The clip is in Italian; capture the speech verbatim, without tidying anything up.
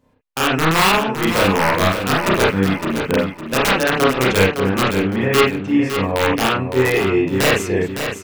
Ah, non ho vita nuova, nato per Limited. Da quando è nato il progetto nel duemilaventi sono tante e diverse